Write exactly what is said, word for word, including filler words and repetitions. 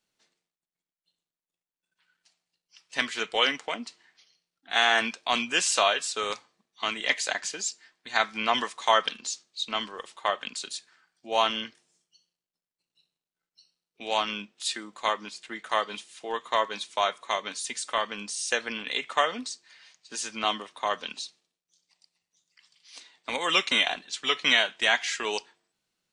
temperature at the boiling point. And on this side, so on the x-axis, we have the number of carbons. So number of carbons. It's one, one, two carbons, three carbons, four carbons, five carbons, six carbons, seven, and eight carbons. So this is the number of carbons. And what we're looking at is we're looking at the actual